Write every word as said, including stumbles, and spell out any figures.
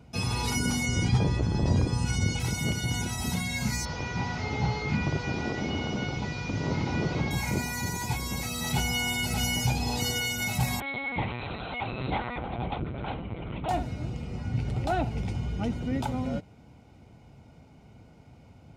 High speed.